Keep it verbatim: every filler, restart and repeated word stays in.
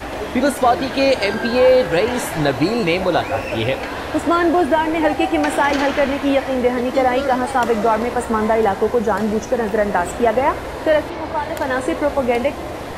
Peoples party के M P A rice Nabeel ने मुलाकात की है। उस्मान बुज़दार ने हल्के के मसाइल हल करने की यकीन दहानी कराई। कहा साबिक दौर में पसमानदा इलाकों को जानबूझकर नजरअंदाज किया गया। तरक्की मुखालिफ अनासिर प्रोपेगेंडा